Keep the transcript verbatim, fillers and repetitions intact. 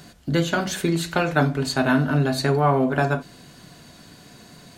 Deixà uns fills que el reemplaçaran en la seua obra de